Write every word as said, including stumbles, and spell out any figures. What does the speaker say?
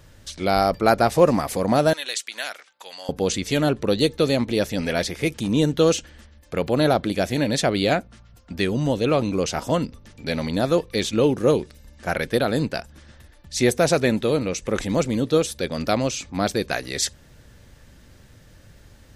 La plataforma, formada en el Espinar como oposición al proyecto de ampliación de la ese ge quinientos, propone la aplicación en esa vía de un modelo anglosajón, denominado Slow Road, carretera lenta. Si estás atento, en los próximos minutos te contamos más detalles.